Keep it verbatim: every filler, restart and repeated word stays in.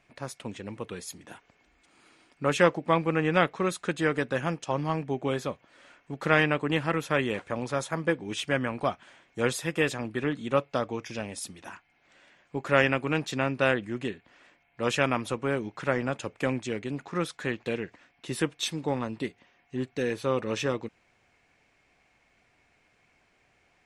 타스 통신은 보도했습니다. 러시아 국방부는 이날 쿠르스크 지역에 대한 전황 보고에서 우크라이나군이 하루 사이에 병사 삼백오십여 명과 열세 개 장비를 잃었다고 주장했습니다. 우크라이나군은 지난달 육 일 러시아 남서부의 우크라이나 접경 지역인 쿠르스크 일대를 기습 침공한 뒤 일대에서 러시아군